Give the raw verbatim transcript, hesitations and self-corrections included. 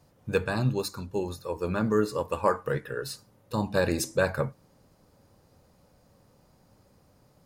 The band was composed of the members of the Heartbreakers, Tom Petty's backup.